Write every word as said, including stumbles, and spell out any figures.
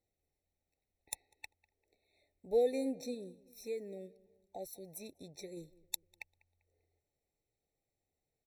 Bolin jin fienu asu di ijiri.